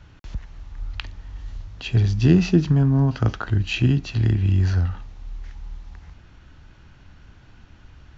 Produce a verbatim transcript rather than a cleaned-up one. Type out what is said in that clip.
через десять минут отключи телевизор